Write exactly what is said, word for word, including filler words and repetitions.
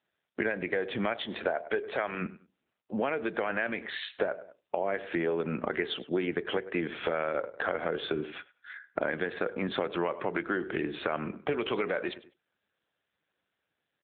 we don't need to go too much into that. But um, one of the dynamics that I feel, and I guess we, the collective uh, co-hosts of uh, Investor Inside the Right Property Group, is um, people are talking about this